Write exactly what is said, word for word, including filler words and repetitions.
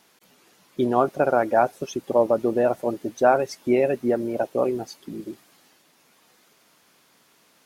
Inoltre il ragazzo si trova a dover fronteggiare schiere di ammiratori maschili.